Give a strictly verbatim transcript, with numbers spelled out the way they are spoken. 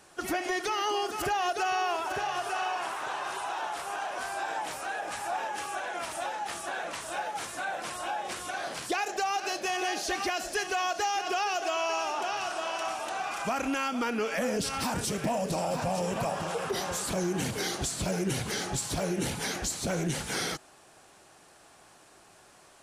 في النقاء افتاده گرداد دل شکست دادا دادا ورنه منو عشق هرچه بادا بادا سیل سیل سیل سیل